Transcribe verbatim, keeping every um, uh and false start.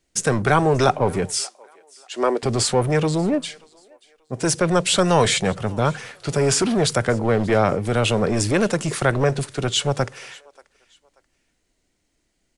Jestem bramą dla owiec. Czy mamy to dosłownie rozumieć? No to jest pewna przenośnia, prawda? Tutaj jest również taka głębia wyrażona. Jest wiele takich fragmentów, które trzeba tak